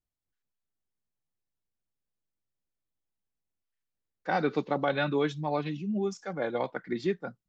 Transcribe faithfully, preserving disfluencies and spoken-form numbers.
Cara, eu tô trabalhando hoje numa loja de música, velho. Ó, tu acredita?